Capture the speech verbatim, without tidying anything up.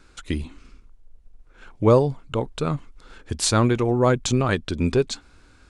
Well, Doctor, it sounded all right tonight, didn't it?